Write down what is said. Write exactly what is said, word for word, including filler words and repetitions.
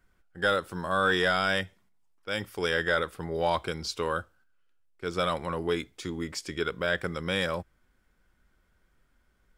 I got it from R E I. Thankfully, I got it from a walk-in store because I don't want to wait two weeks to get it back in the mail.